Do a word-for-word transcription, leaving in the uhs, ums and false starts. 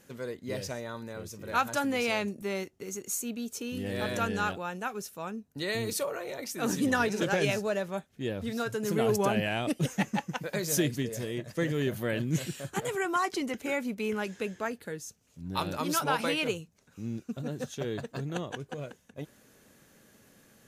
About it. Yes, yes, I am nervous about it. I've done the um the is it C B T? Yeah, I've done yeah, that yeah. one. That was fun. Yeah, it's all right actually. Oh no, I did that. Yeah, whatever. Yeah, you've not done the it's real a nice one. Day out. C B T. Nice Bring all your friends. I never imagined a pair of you being like big bikers. No. I'm, I'm You're not that biker. hairy. Mm, oh, that's true. We're not. We're quite.